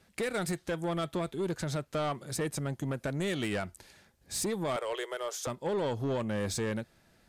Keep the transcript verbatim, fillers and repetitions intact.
Kerran sitten vuonna tuhatyhdeksänsataaseitsemänkymmentäneljä Sivar oli menossa olohuoneeseen